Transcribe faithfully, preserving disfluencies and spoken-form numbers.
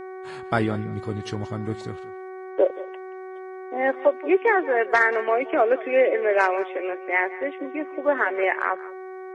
بیان میکنید شما خانم دکتر؟ خب یکی از برنامه‌هایی که حالا توی علم روانشناسی هستش میگه خوب همه